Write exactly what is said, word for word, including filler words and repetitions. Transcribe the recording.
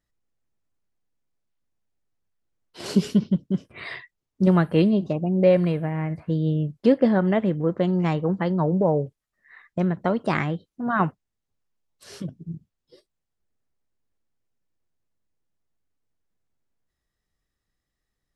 Nhưng mà kiểu như chạy ban đêm này và thì trước cái hôm đó thì buổi ban ngày cũng phải ngủ bù để mà tối chạy đúng không?